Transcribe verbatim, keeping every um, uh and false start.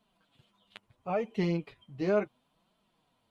I think they are